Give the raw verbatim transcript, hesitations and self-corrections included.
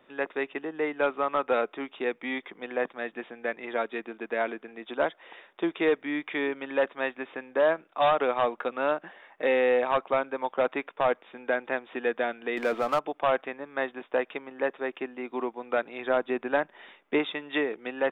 Milletvekili Leyla Zana da Türkiye Büyük Millet Meclisi'nden ihraç edildi değerli dinleyiciler. Türkiye Büyük Millet Meclisi'nde Ağrı halkını e, Halkların Demokratik Partisi'nden temsil eden Leyla Zana, bu partinin meclisteki milletvekilliği grubundan ihraç edilen beşinci millet